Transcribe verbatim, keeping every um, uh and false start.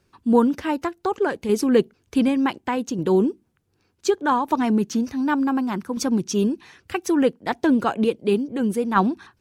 Muốn khai thác tốt lợi thế du lịch thì nên mạnh tay chỉnh đốn. Trước đó vào ngày mười chín tháng năm năm hai nghìn không trăm mười chín, khách du lịch đã từng gọi điện đến đường dây nóng